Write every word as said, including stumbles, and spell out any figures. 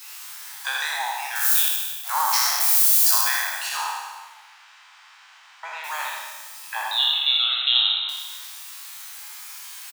That they won't mean there's no chance somebody will kill them. Are they ready?